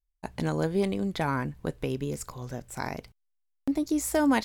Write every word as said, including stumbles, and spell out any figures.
and Olivia Newton-John with Baby It's Cold Outside. And thank you so much